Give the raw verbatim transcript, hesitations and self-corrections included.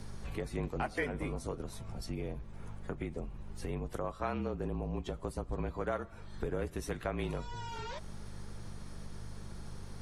que ha sido incondicional con nosotros. Así que, repito, seguimos trabajando, tenemos muchas cosas por mejorar, pero este es el camino.